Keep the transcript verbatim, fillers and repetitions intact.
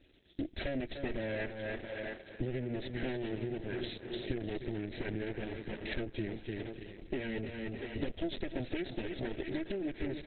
Comics that are living in this parallel universe here locally in San Diego that help you. And that cool stuff on Facebook, well, they're doing the things